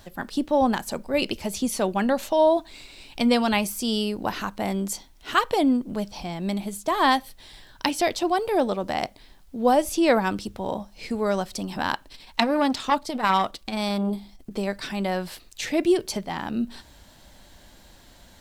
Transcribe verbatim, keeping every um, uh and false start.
different people, and that's so great because he's so wonderful. And then when I see what happened happen with him and his death, I start to wonder a little bit, was he around people who were lifting him up? Everyone talked about in their kind of tribute to them